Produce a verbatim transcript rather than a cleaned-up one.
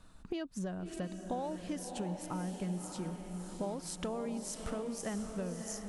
We observe that all histories are against you, all stories, prose and verse.